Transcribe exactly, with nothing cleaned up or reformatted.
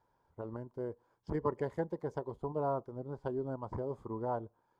Realmente, sí, porque hay gente que se acostumbra a tener un desayuno demasiado frugal